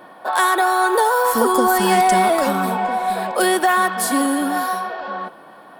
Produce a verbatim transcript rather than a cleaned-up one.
I don't know who I am without you.